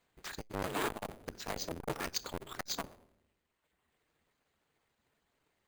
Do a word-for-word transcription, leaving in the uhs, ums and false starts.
Tremolava bezeichnet man als Kompressor.